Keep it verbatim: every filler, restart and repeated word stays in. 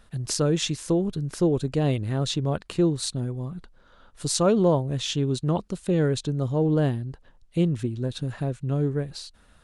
And so she thought and thought again how she might kill Snow White, for so long as she was not the fairest in the whole land, envy let her have no rest.